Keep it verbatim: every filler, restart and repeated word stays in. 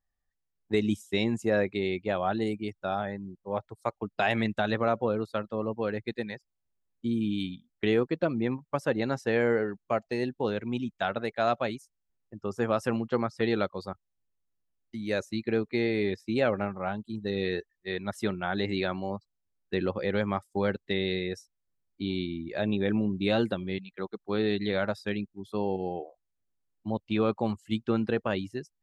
de licencia, de que, que avale que estás en todas tus facultades mentales para poder usar todos los poderes que tenés. Y creo que también pasarían a ser parte del poder militar de cada país. Entonces va a ser mucho más seria la cosa. Y así creo que sí, habrán rankings de, de nacionales, digamos, de los héroes más fuertes y a nivel mundial también. Y creo que puede llegar a ser incluso motivo de conflicto entre países